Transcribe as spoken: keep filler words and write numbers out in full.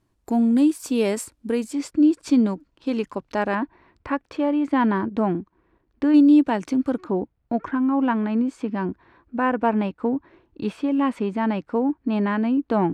गंनै सीएच ब्रैजिस्नि चिनुक हेलिकप्टारा थाखथियारि जाना दं, दैनि बाल्थिंफोरखौ अख्राङाव लांनायनि सिगां बार बारनायखौ एसे लासै जानायखौ नेनानै दं।